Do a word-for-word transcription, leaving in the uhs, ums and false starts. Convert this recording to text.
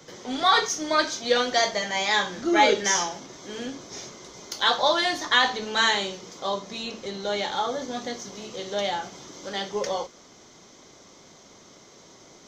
much much younger than I am Good. right now. Mm? I've always had the mind of being a lawyer. I always wanted to be a lawyer when I grow up.